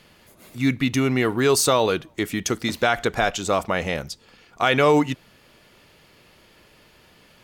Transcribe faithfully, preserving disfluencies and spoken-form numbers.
you'd be doing me a real solid if you took these Bacta patches off my hands. I know you...